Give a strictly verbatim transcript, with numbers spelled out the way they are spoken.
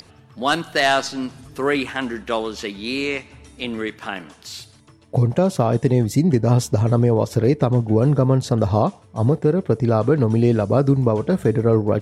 one thousand three hundred dollars a year in repayments. කොන්ටාස් ආයතනය විසින් දෙදහස් දහනවය වසරේ තම ගුවන් ගමන් සඳහා අමතර ප්‍රතිලාභ නොමිලේ ලබා දුන් බවට ෆෙඩරල්